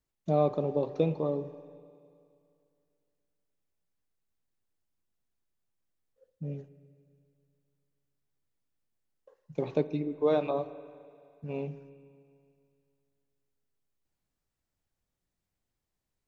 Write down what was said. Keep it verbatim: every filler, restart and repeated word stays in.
اه كانوا ضاغطينكوا أوي. مم. انت محتاج تجيب اجوان اه. مم.